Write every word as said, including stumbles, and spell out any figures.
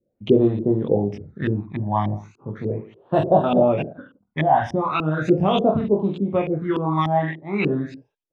get anything old in, in life, hopefully. uh, yeah, so, uh, so tell us how people can keep up with you online, and